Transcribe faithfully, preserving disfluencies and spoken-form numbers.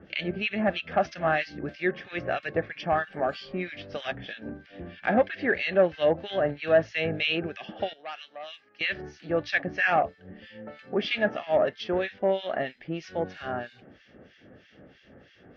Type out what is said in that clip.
and you can even have it customized with your choice of a different charm from our huge selection. I hope if you're into local and U S A made with a whole lot of love gifts, you'll check us out. Wishing us all a joyful and peaceful time.